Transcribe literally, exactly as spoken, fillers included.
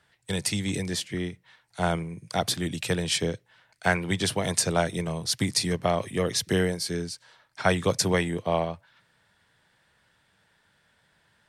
in the T V industry, um, absolutely killing shit. And we just wanted to, like, you know, speak to you about your experiences, how you got to where you are.